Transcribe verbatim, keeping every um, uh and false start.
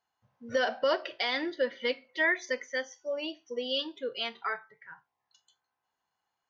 The book ends with Victor successfully fleeing to Antarctica.